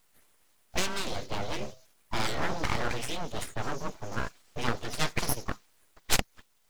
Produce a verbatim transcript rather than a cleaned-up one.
Emma McGowan a alors l'origine de ce regroupement et en devient président.